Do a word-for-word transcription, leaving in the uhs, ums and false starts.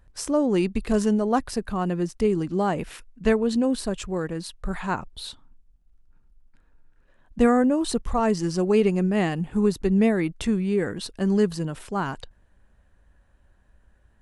Slowly, because in the lexicon of his daily life there was no such word as perhaps. There are no surprises awaiting a man who has been married two years and lives in a flat.